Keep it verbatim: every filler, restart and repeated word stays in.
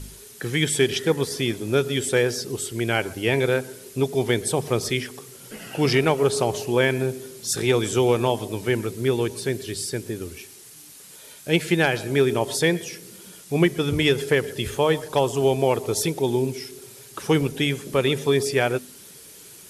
que viu ser estabelecido na Diocese o Seminário de Angra, no Convento de São Francisco, cuja inauguração solene se realizou a nove de novembro de mil oitocentos e sessenta e dois. Em finais de mil e novecentos, uma epidemia de febre tifoide causou a morte a cinco alunos, que foi motivo para influenciar